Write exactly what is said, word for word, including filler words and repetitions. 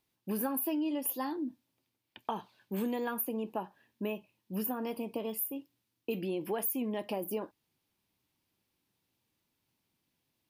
Vous enseignez le slam? Ah, vous ne l'enseignez pas, mais vous en êtes intéressé? Eh bien, voici une occasion.